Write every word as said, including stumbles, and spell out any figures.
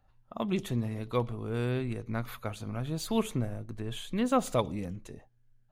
"Obliczenia jego były jednak w każdym razie słuszne, gdyż nie został ujęty."